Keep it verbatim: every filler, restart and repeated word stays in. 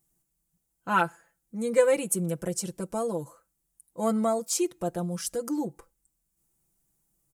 Ах, не говорите мне про чертополох. Он молчит, потому что глуп.